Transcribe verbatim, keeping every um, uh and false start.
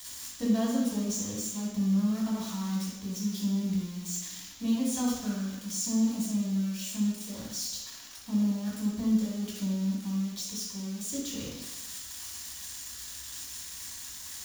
The buzz of voices, like the murmur of a hive of busy human beings, made itself heard as soon as they emerged from the forest, on the more open desert green on which the school was situated.